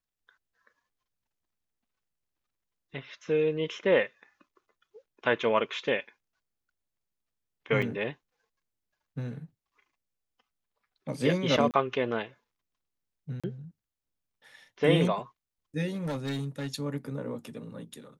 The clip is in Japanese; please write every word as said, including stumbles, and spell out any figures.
え、普通に来て、体調悪くして、病院で、うん。まあ、いや、全員医が、者は関係ない。うん、全員全員がが全員が全員体調悪くなるわけでもないけど、